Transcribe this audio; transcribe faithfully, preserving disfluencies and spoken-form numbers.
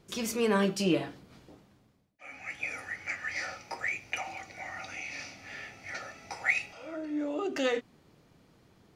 It gives me an idea. I want you to remember you're a great dog, Marley. You're a great... Are you okay?